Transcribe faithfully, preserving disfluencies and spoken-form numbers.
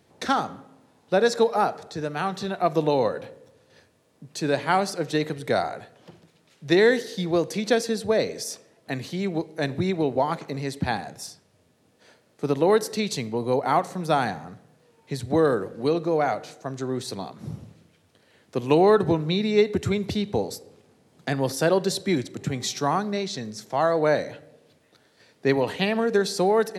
Come, let us go up to the mountain of the Lord, to the house of Jacob's God. There he will teach us his ways, and he will, and we will walk in his paths. For the Lord's teaching will go out from Zion, his word will go out from Jerusalem. The Lord will mediate between peoples and will settle disputes between strong nations far away. They will hammer their swords